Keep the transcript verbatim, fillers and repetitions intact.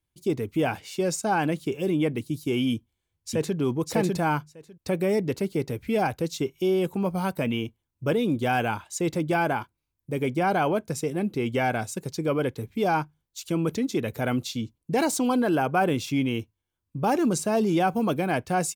kike tafiya, shi yasa nake irin yadda kike yi. Sai ta dubi kanta, ta ga yadda take tafiya, ta ce, eh kuma fa haka ne, bari in gyara. Sai ta gyara. Daga gyarawarta sai ɗanta ya gyara, suka ci gaba da tafiya cikin mutunci da karamci. Darasin wannan labarin shine, ba da misali ya fi magana tasiri.